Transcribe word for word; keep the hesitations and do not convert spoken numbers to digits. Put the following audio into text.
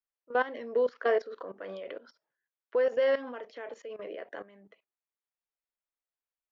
Van en busca de sus compañeros, pues deben marcharse inmediatamente.